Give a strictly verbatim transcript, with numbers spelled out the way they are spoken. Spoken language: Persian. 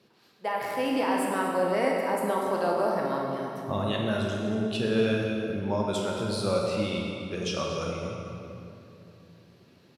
در خیلی از موارد از ناخودآگاه ما میاد. آه یعنی منظورم این که ما به صورت ذاتی بهش آگاهیم.